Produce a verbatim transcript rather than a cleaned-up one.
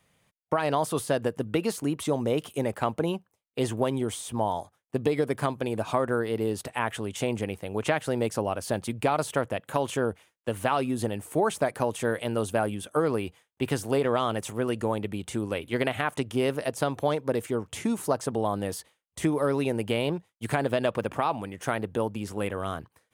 Brian also said that the biggest leaps you'll make in a company is when you're small. The bigger the company, the harder it is to actually change anything, which actually makes a lot of sense. You got to start that culture, the values, and enforce that culture and those values early, because later on, it's really going to be too late. You're going to have to give at some point, but if you're too flexible on this too early in the game, you kind of end up with a problem when you're trying to build these later on.